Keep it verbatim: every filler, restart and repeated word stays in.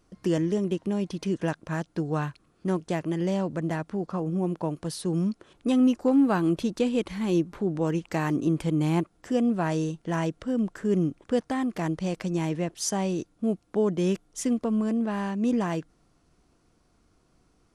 เตือนเรื่องเด็กน้อยที่ถูกลักพาตัวนอกจากนั้นแล้วบรรดาผู้เข้าร่วมกองประชุมยังมีความหวังที่จะเฮ็ดให้ผู้บริการอินเทอร์เน็ตเคลื่อนไหวหลายเพิ่มขึ้นเพื่อต้านการแพร่ขยายเว็บไซต์รูปโป้เด็กซึ่งประเมินว่ามีหลาย